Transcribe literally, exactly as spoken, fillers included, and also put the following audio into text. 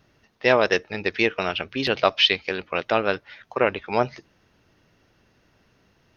Teavad, et nende piirkonnas on piisavalt lapsi, kellel pole talvel korralikku mantlit